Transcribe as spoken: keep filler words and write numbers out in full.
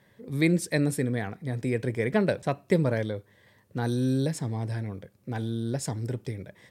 Wins എന്ന സിനിമയാണ് ഞാൻ തിയേറ്ററിൽ കയറി കണ്ടത്. സത്യം പറയാലോ, നല്ല സമാധാനമുണ്ട്, നല്ല സംതൃപ്തിയുണ്ട്.